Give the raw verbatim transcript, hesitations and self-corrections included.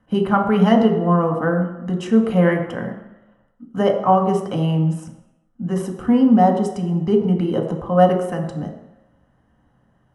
He comprehended, moreover, the true character, the august aims, the supreme majesty and dignity of the poetic sentiment.